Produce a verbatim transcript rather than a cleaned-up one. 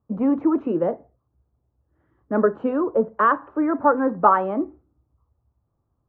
do to achieve it. Number two is ask for your partner's buy-in.